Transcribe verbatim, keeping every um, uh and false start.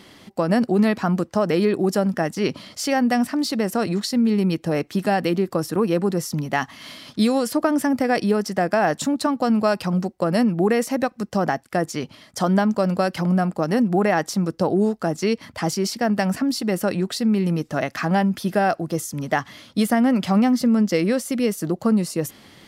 수도권은 오늘 밤부터 내일 오전까지 시간당 삼십에서 육십 밀리미터의 비가 내릴 것으로 예보됐습니다. 이후 소강 상태가 이어지다가 충청권과 경북권은 모레 새벽부터 낮까지, 전남권과 경남권은 모레 아침부터 오후까지 다시 시간당 삼십에서 육십 밀리미터의 강한 비가 오겠습니다. 이상은 경향신문 제휴 씨비에스 노컷뉴스였습니다.